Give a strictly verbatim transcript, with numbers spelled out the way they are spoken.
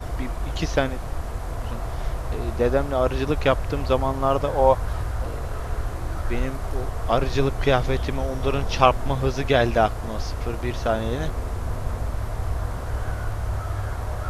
bir iki sene e, dedemle arıcılık yaptığım zamanlarda o e, benim o arıcılık kıyafetime onların çarpma hızı geldi aklıma sıfır virgül bir saniyeliğine.